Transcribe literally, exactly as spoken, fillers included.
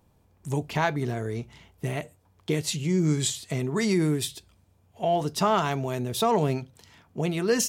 vocabulary that gets used and reused all the time when they're soloing. When you listen